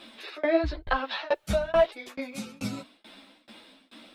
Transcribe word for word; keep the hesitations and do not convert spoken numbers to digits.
friends and I've had buddies.